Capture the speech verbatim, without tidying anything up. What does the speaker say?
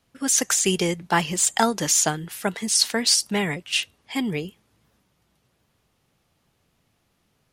He was succeeded by his eldest son from his first marriage, Henry.